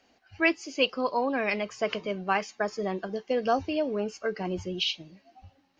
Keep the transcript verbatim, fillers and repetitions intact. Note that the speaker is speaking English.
Fritz is a co-owner and executive vice president of the Philadelphia Wings organization.